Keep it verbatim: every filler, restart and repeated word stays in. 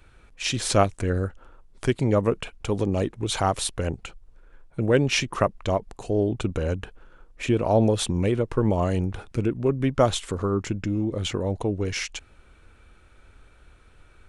She sat there, thinking of it till the night was half spent, and when she crept up cold to bed, she had almost made up her mind that it would be best for her to do as her uncle wished.